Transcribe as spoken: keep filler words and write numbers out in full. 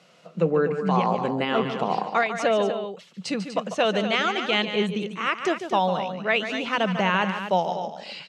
The word, the word fall, yeah. the noun okay. fall. All right, so to so, so the noun again is the act of falling, right? He had a bad fall.